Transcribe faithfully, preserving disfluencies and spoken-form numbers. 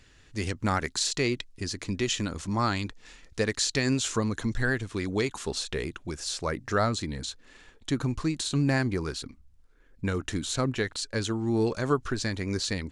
The hypnotic state is a condition of mind that extends from a comparatively wakeful state with slight drowsiness to complete somnambulism. No two subjects, as a rule, ever presenting the same